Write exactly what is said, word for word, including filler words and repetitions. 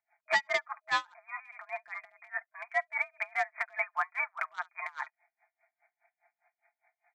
சந்திரகுப்தா இயேசுவை கழித்து மிகப்பெரிய பேரரசுகளில் ஒன்றை உருவாக்கினார்.